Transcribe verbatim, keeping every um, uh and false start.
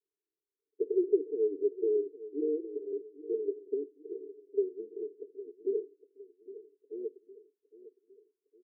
The contemporary refers no doubt from the first place the weakness of his will.